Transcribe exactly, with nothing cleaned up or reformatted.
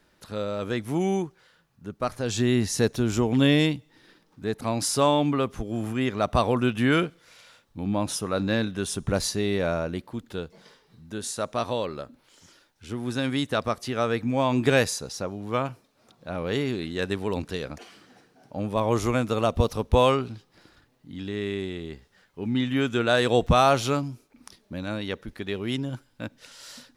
d'être avec vous, de partager cette journée, d'être ensemble pour ouvrir la parole de Dieu, moment solennel de se placer à l'écoute de sa parole. Je vous invite à partir avec moi en Grèce, ça vous va? Ah oui, il y a des volontaires. On va rejoindre l'apôtre Paul, il est au milieu de l'aéropage, maintenant il n'y a plus que des ruines.